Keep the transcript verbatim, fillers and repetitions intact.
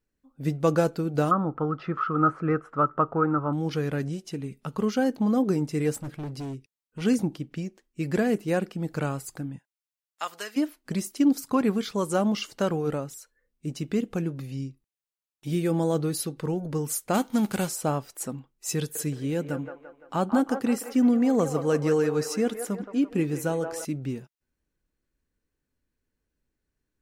Ведь богатую даму, получившую наследство от покойного мужа и родителей, окружает много интересных людей. Жизнь кипит, играет яркими красками. Овдовев, Кристин вскоре вышла замуж второй раз, и теперь по любви. Ее молодой супруг был статным красавцем, сердцеедом, однако Кристин умело завладела его сердцем и привязала к себе.